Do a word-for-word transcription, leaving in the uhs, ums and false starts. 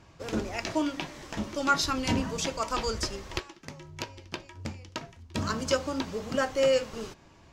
মানে এখন তোমার সামনে আমি বসে কথা বলছি, আমি যখন বগুলাতে